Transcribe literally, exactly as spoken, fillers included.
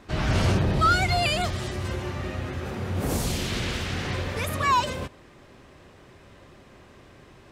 Marty! This way!